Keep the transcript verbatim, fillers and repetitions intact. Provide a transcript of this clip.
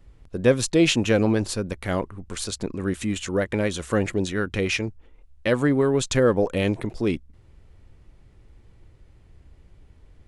"The devastation, gentlemen," said the Count, who persistently refused to recognize the Frenchman's irritation, "everywhere was terrible and complete."